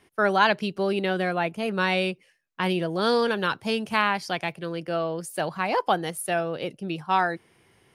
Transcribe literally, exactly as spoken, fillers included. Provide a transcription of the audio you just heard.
for a lot of people, you know, they're like, hey, my, I need a loan. I'm not paying cash. Like I can only go so high up on this. So it can be hard